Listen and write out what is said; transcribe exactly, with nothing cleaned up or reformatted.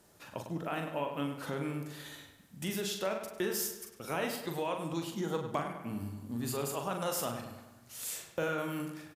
auch gut einordnen können. Diese Stadt ist reich geworden durch ihre Banken. Wie soll es auch anders sein? Ähm,